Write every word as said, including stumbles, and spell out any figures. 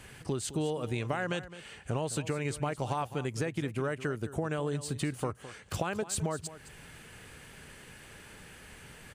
School of the Environment. And also joining us, Michael Hoffman, Executive Director of the Cornell Institute for Climate Smart